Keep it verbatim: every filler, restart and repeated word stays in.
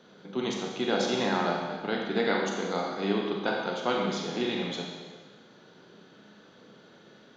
Tunnistad kirjas INEA-le, et projekti tegevustega ei jõutud tähtajaks valmis ja hilinemised?